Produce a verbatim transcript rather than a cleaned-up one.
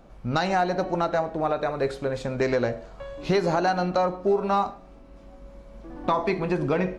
नाही आले तर पुन्हा त्या तुम्हाला त्यामध्ये एक्सप्लेनेशन दिलेलं आहे. हे झाल्यानंतर पूर्ण टॉपिक म्हणजे गणित